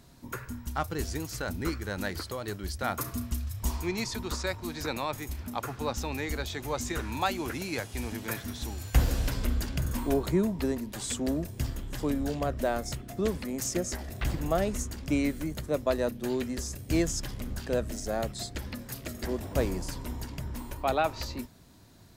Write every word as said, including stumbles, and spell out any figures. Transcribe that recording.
A presença negra na história do Estado. No início do século dezenove, a população negra chegou a ser maioria aqui no Rio Grande do Sul. O Rio Grande do Sul foi uma das províncias que mais teve trabalhadores escravizados de todo o país. Falava-se